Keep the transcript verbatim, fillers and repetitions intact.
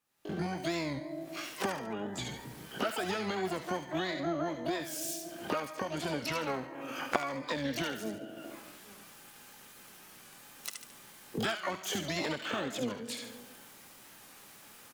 Moving forward. That's a young man was a fourth grade who wrote this. That was published in a journal um, in New Jersey. That ought to be an encouragement.